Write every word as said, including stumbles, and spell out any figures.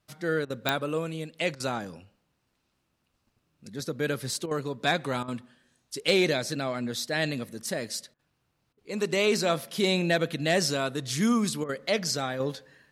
after the Babylonian exile. Just a bit of historical background to aid us in our understanding of the text. In the days of King Nebuchadnezzar, the Jews were exiled